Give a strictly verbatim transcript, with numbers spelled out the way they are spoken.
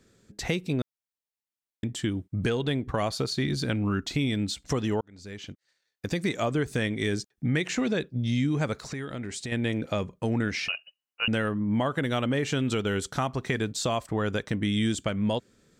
taking into building processes and routines for the organization. I think the other thing is make sure that you have a clear understanding of ownership. There are marketing automations or there's complicated software that can be used by multiple